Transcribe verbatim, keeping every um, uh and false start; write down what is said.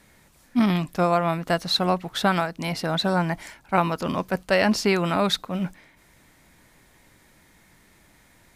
Hmm, tuo varmaan mitä tuossa lopuksi sanoit, niin se on sellainen Raamatun opettajan siunaus, kun